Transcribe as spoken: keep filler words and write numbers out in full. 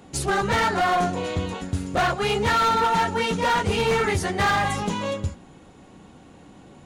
We're mellow, but we know what we got here is a nut.